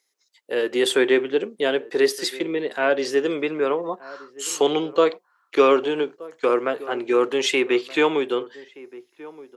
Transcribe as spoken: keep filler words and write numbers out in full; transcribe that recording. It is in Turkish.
e, diye söyleyebilirim. Yani Prestij filmini eğer izledim mi bilmiyorum ama sonunda gördüğünü görme hani gördüğün şeyi bekliyor muydun?